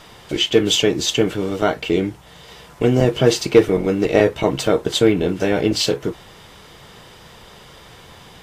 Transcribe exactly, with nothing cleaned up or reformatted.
which demonstrate the strength of a vacuum. When they are placed together and when the air pumped out between them, they are inseparable.